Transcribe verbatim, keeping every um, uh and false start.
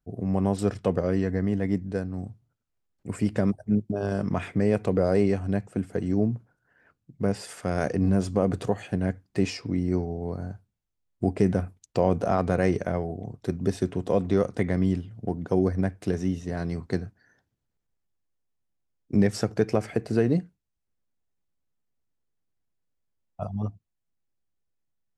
ومناظر طبيعية جميلة جدا و... وفي كمان محمية طبيعية هناك في الفيوم. بس فالناس بقى بتروح هناك تشوي و... وكده تقعد قاعدة رايقة وتتبسط وتقضي وقت جميل، والجو هناك لذيذ يعني وكده. نفسك تطلع في حتة زي دي؟ آه.